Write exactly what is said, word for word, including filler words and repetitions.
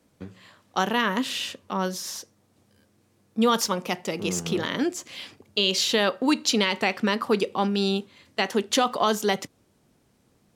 A rás az nyolcvankettő egész kilenc, mm. és úgy csinálták meg, hogy ami, tehát hogy csak az lett